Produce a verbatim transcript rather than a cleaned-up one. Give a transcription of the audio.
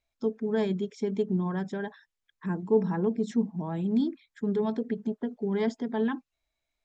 তো পুরো এদিক সেদিক নড়াচড়া। ভাগ্য ভালো কিছু হয়নি, সুন্দর মতো পিকনিকটা করে আসতে পারলাম।